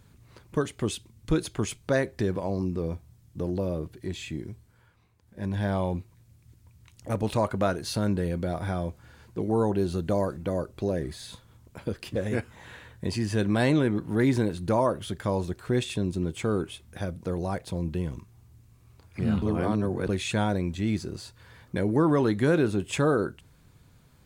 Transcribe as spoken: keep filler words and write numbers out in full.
puts, pers- puts perspective on the, the love issue, and how I will talk about it Sunday about how the world is a dark, dark place. Okay. Yeah. And she said mainly the reason it's dark is because the Christians in the church have their lights on dim. Yeah. They're underway shining Jesus. Now, we're really good as a church